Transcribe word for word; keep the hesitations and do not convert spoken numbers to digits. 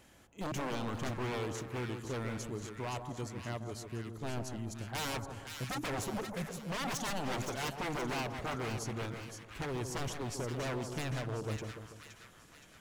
interim or temporary security clearance was dropped. He doesn't have the security clearance he used to have. I think there was, my understanding was that after the Rob Porter incident, Kelly essentially said, well, we can't have a whole bunch of